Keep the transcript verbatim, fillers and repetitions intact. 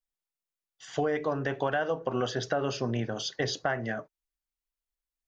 Fue condecorado por los Estados Unidos, España.